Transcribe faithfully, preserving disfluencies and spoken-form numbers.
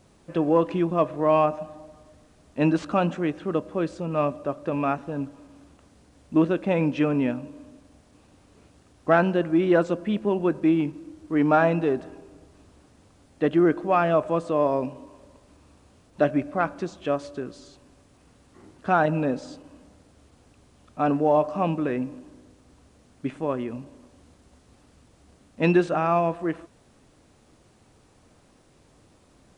The work you have wrought in this country through the person of Doctor Martin Luther King Junior Grant that we as a people would be reminded that you require of us all that we practice justice, kindness, and walk humbly before you. In this hour of reflection,